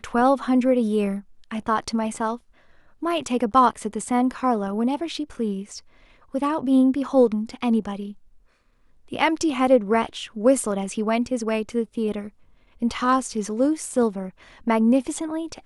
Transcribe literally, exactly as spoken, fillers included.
Twelve hundred a year, I thought to myself, might take a box at the San Carlo whenever she pleased, without being beholden to anybody. The empty-headed wretch whistled as he went his way to the theatre, and tossed his loose silver magnificently to